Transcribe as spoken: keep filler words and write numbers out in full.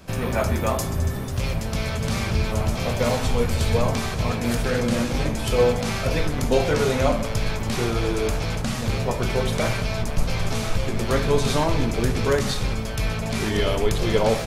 Feel happy about our balance weights as well, aren't interfering with anything. So I think we can bolt everything up to you know, the proper torque spec. Get the brake hoses on and bleed the brakes. We uh, wait till we get all